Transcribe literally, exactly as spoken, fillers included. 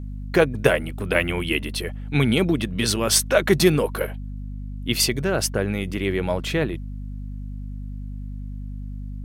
«Когда никуда не уедете? Мне будет без вас так одиноко!» И всегда остальные деревья молчали,